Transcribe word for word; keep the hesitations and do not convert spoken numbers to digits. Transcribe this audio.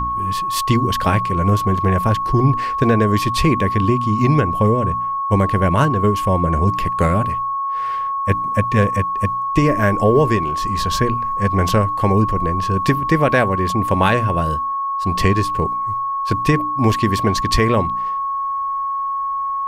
stiv og skræk eller noget som helst, men jeg faktisk kunne den der nervøsitet, der kan ligge i, inden man prøver det, hvor man kan være meget nervøs for, om man overhovedet kan gøre det. At, at, at, at det er en overvindelse i sig selv, at man så kommer ud på den anden side. Det, det var der, hvor det sådan for mig har været sådan tættest på. Så det måske, hvis man skal tale om